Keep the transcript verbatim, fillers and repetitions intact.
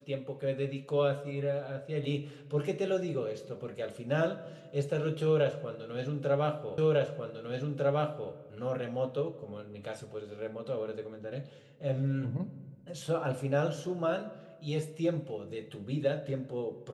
tiempo que dedicó a ir hacia allí. ¿Por qué te lo digo esto? Porque al final estas ocho horas cuando no es un trabajo, ocho horas cuando no es un trabajo no remoto, como en mi caso pues es remoto, ahora te comentaré, eh, uh-huh. eso, al final suman y es tiempo de tu vida, tiempo